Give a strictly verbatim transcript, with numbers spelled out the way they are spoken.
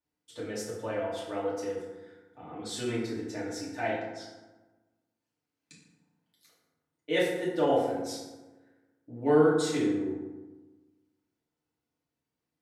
to miss the playoffs relative, um, assuming to the Tennessee Titans. If the Dolphins were to